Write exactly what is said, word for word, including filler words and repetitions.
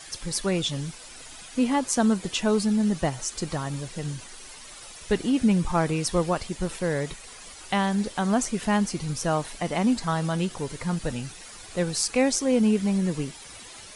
his persuasion, he had some of the chosen and the best to dine with him. But evening parties were what he preferred, and, unless he fancied himself at any time unequal to company, there was scarcely an evening in the week